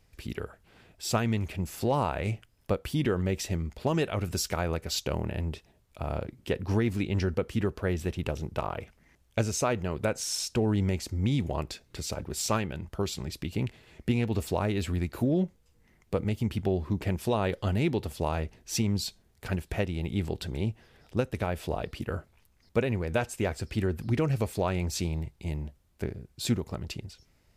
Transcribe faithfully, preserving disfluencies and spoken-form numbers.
Peter. Simon can fly, but Peter makes him plummet out of the sky like a stone and uh, get gravely injured, but Peter prays that he doesn't die. As a side note, that story makes me want to side with Simon, personally speaking. Being able to fly is really cool, but making people who can fly unable to fly seems kind of petty and evil to me. Let the guy fly, Peter. But anyway, that's the acts of Peter. We don't have a flying scene in the Pseudo-Clementines.